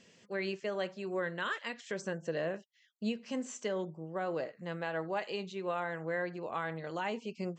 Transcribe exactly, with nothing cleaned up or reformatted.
where you feel like you were not extra sensitive, you can still grow it no matter what age you are and where you are in your life. You can